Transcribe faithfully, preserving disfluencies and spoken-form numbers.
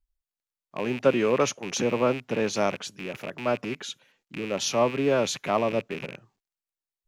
A l'interior es conserven tres arcs diafragmàtics i una sòbria escala de pedra.